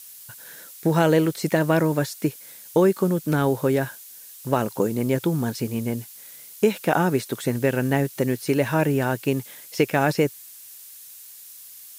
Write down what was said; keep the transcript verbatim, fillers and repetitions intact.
puhallellut sitä varovasti, oikonut nauhoja, valkoinen ja tummansininen, ehkä aavistuksen verran näyttänyt sille harjaakin sekä aset